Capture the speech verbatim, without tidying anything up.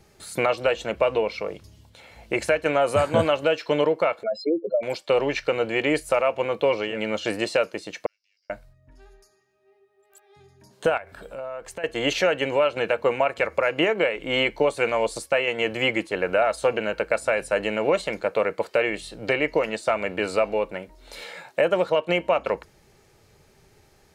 с наждачной подошвой. И, кстати, на, заодно наждачку на руках носил, потому что ручка на двери сцарапана тоже не на шестьдесят тысяч. Так, кстати, еще один важный такой маркер пробега и косвенного состояния двигателя, да, особенно это касается один и восемь, который, повторюсь, далеко не самый беззаботный, это выхлопные патрубки.